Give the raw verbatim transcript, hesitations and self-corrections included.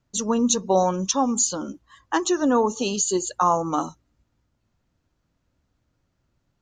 is Winterbourne Thompson, and to the northeast is Alma.